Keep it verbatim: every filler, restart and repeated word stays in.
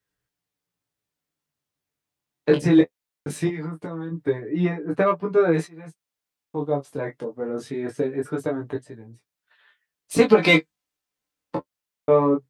El silencio, sí, justamente. Y eh, estaba a punto de decir es un poco abstracto, pero sí, es, es justamente el silencio. Sí, porque